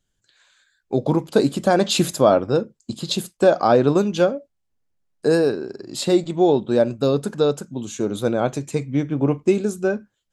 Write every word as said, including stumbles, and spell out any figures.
O grupta iki tane çift vardı. İki çift de ayrılınca e, şey gibi oldu. Yani dağıtık dağıtık buluşuyoruz. Hani artık tek büyük bir grup değiliz de